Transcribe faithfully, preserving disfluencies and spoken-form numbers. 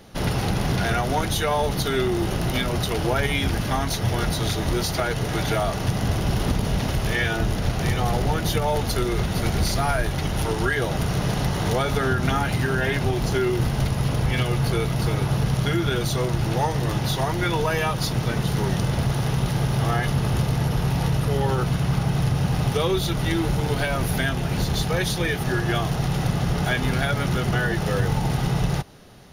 And I want y'all to, you know, to weigh the consequences of this type of a job. And, you know, I want y'all to, to decide for real whether or not you're able to, you know, to, to do this over the long run. So I'm going to lay out some things for you. All right? For those of you who have families, especially if you're young and you haven't been married very long,